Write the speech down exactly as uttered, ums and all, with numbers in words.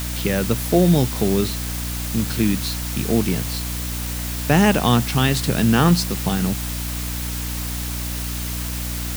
Here the formal cause includes the audience. Bad art tries to announce the final